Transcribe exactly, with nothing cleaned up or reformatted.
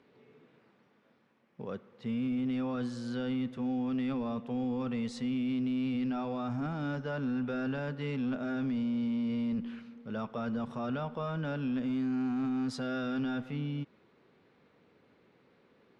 والتين والزيتون وطور سينين وهذا البلد الأمين لقد خلقنا الإنسان في